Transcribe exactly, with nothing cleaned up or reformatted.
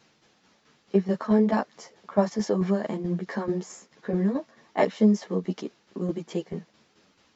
If the conduct crosses over and becomes criminal, actions will be will be taken.